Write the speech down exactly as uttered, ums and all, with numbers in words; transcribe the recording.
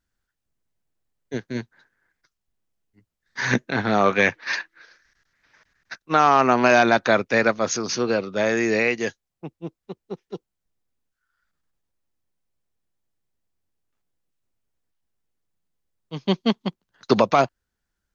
Ajá, ok. No, no me da la cartera para ser un sugar daddy de ella. Tu papá.